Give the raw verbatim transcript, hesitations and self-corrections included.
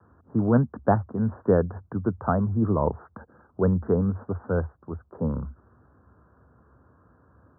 He went back instead to the time he loved, when James the First was king.